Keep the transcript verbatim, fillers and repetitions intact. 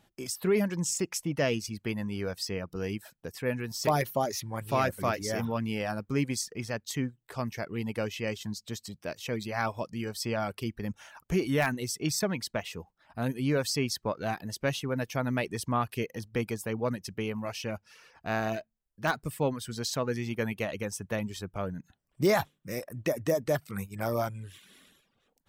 It's three hundred sixty days he's been in the U F C, I believe. The three hundred sixty Five fights in one year. Five fights yeah. in one year. And I believe he's he's had two contract renegotiations. Just to, that shows you how hot the U F C are keeping him. Petr Yan is, is something special. I think the U F C spot that, and especially when they're trying to make this market as big as they want it to be in Russia. Uh, that performance was as solid as you're going to get against a dangerous opponent. Yeah, de- de- definitely. You know, um,